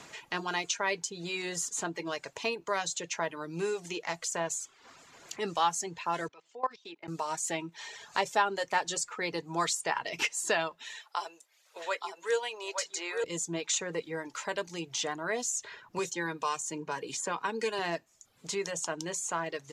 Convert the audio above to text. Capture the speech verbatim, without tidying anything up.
And when I tried to use something like a paintbrush to try to remove the excess embossing powder before heat embossing, I found that that just created more static. So um, what you really need to do is make sure that you're incredibly generous with your embossing buddy. So I'm going to do this on this side of the